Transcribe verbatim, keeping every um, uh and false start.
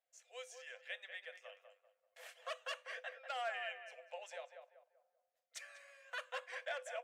Susi, renn den Weg entlang. Nein, so baue sie ab. Er hat sie ab.